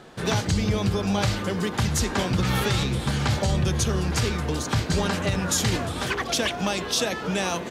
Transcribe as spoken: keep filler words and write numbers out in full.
Got me on the mic and Ricky Tick on the fade. On the turntables, one and two. Check my check now.